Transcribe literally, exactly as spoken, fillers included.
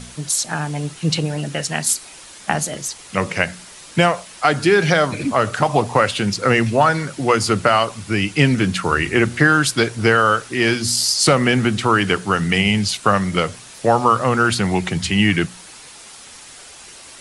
um, and continuing the business as is. Okay. Now, I did have a couple of questions. I mean, one was about the inventory. It appears that there is some inventory that remains from the former owners and will continue to